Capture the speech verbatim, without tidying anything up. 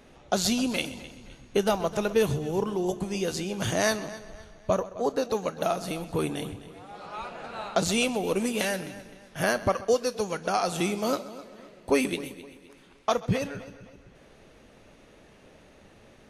अजीम है। इहदा मतलब है होर लोग भी अजीम हैं पर उहदे तो वड्डा अजीम कोई नहीं। अजीम होर भी हैं हैं पर उहदे तो वड्डा अजीम कोई भी नहीं। और फिर